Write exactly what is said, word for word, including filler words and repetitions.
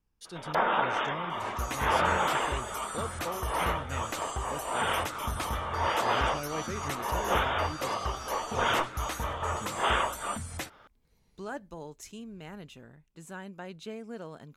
Tonight I was joined by John Blood Bowl team manager. Here's my wife Adrian to tell you about Blood Bowl team manager, designed by Jay Little and